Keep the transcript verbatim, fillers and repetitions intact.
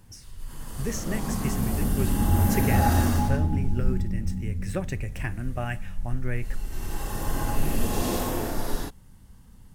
This next piece of music was once again firmly loaded into the Exotica canon by Andrei